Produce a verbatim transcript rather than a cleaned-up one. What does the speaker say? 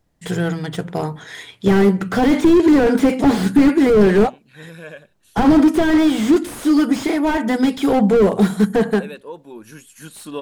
Duruyorum acaba? Yani karateyi biliyorum, tekvandoyu biliyorum. Ama bir tane jutsulu bir şey var demek ki o bu. Evet o bu. Jut- Jutsu'lu